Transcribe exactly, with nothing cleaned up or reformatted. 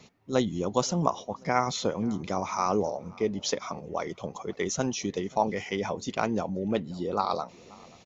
例如有個生物學家想研究下狼嘅獵食行為同佢哋身處地方嘅氣候之間有冇乜嘢啦能